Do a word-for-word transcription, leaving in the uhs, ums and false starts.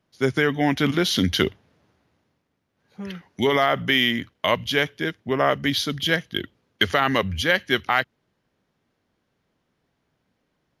that they're going to listen to? Hmm. Will I be objective? Will I be subjective? If I'm objective, I